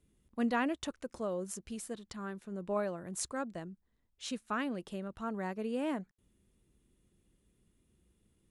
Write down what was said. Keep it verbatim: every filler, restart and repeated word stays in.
When Dinah took the clothes a piece at a time from the boiler and scrubbed them, she finally came upon Raggedy Ann.